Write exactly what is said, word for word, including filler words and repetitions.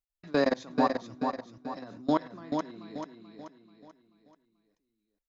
Wêze moatten en it muoit my drie.